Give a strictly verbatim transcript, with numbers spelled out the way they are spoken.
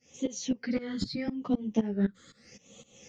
Desde su creación contaba